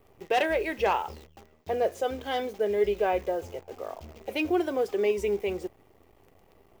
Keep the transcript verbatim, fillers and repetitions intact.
better at your job, and that sometimes the nerdy guy does get the girl. I think one of the most amazing things